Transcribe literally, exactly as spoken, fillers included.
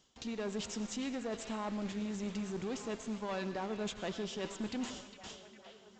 Mitglieder sich zum Ziel gesetzt haben und wie sie diese durchsetzen wollen. Darüber spreche ich jetzt mit dem